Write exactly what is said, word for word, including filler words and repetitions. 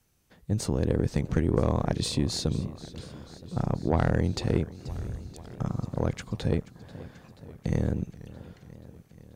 insulate everything pretty well. I just use some uh, wiring tape, uh, electrical tape, and